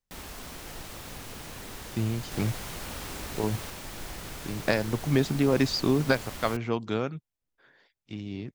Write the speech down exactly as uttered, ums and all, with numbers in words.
Sim, sim. Pô, sim. É, no começo de Ouriçu, né, só ficava jogando e